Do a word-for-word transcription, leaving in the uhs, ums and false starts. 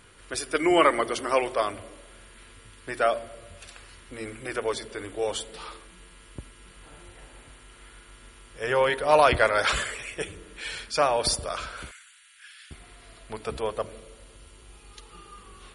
Me sitten nuoremmat, jos me halutaan, niitä, niin niitä voi sitten niin kuin ostaa. Ei ole alaikäraja, saa ostaa. Mutta tuota,